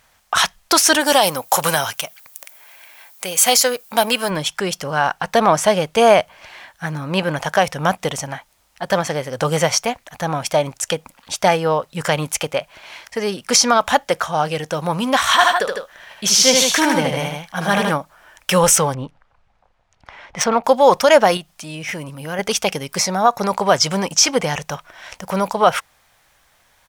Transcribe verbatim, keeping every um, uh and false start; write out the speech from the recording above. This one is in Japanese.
ハッとするぐらいのコブなわけで、最初、まあ、身分の低い人が頭を下げて、あの身分の高い人待ってるじゃない。頭下げて土下座して頭を額につけ額を床につけて、それで生島がパッて顔を上げるともうみんなハーッと一瞬引くんだよね、あまりの形相に。でそのコブを取ればいいっていうふうにも言われてきたけど、生島はこのコブは自分の一部であると。でこのコブは